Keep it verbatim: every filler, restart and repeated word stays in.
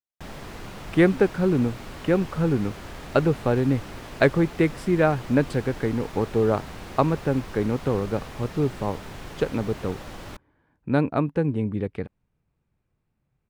ꯀꯦꯝꯇ ꯈꯜꯂꯨꯅꯨ ꯀꯦꯝ ꯈꯜꯂꯨꯅꯨ ꯑꯗꯣ ꯐꯔꯦꯅꯦ ꯑꯩꯈꯣꯏ ꯇꯦꯛꯁꯤꯔꯥ ꯅꯠꯇ꯭ꯔꯒ ꯀꯩꯅꯣ ꯑꯣꯇꯣꯔꯥ ꯑꯃꯇꯪ ꯀꯩꯅꯣ ꯇꯧꯔꯒ ꯍꯣꯇꯦꯜ ꯐꯥꯎ ꯆꯠꯅꯕ ꯇꯧ꯫ ꯅꯪ ꯑꯝꯇꯪ ꯌꯦꯡꯕꯤꯔꯛꯀꯦꯔꯥ꯫